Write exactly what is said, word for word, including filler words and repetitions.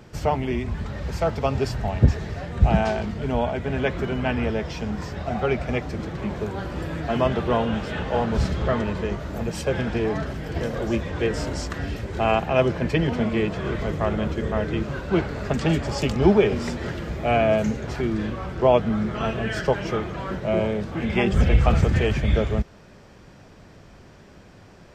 Strongly assertive on this point. Um, you know, I've been elected in many elections. I'm very connected to people. I'm on the ground almost permanently on a seven-day-a-week basis. Uh, and I will continue to engage with my parliamentary party. We'll continue to seek new ways um, to broaden and, and structure uh, engagement and consultation that